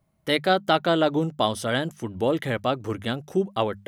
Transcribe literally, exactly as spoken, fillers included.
तेका ताका लागून पावसाळ्यांत फुटबॉल खेळपाक भुरग्यांक खूब आवडटा.